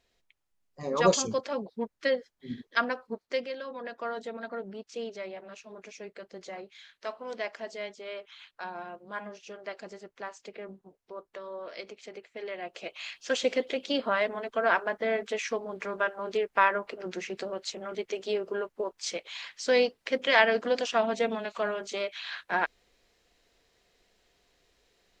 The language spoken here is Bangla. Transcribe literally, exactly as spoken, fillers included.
হ্যাঁ, যখন অবশ্যই। কোথাও ঘুরতে হুম, আমরা ঘুরতে গেলেও মনে করো যে মনে করো বিচেই যাই, আমরা সমুদ্র সৈকতে যাই, তখনও দেখা যায় যে আহ মানুষজন দেখা যায় যে প্লাস্টিকের বোতল এদিক সেদিক ফেলে রাখে। তো সেক্ষেত্রে কি হয়, মনে করো আমাদের যে সমুদ্র বা নদীর পাড়ও কিন্তু দূষিত হচ্ছে, নদীতে গিয়ে ওগুলো পড়ছে। তো এই ক্ষেত্রে আর ওইগুলো তো সহজে মনে করো যে